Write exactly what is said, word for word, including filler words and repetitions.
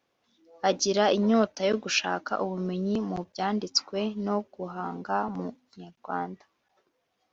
agira inyota yo gushaka ubumenyi mu byanditswe no guhanga mu Kinyarwanda